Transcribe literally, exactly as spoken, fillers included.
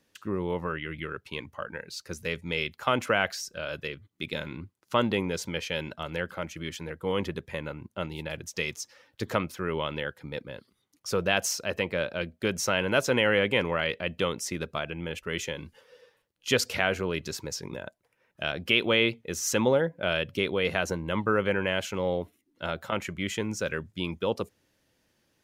screw over your European partners because they've made contracts, uh, they've begun funding this mission on their contribution. They're going to depend on, on the United States to come through on their commitment. So that's, I think, a, a good sign. And that's an area, again, where I, I don't see the Biden administration just casually dismissing that. Uh, Gateway is similar. Uh, Gateway has a number of international uh, contributions that are being built up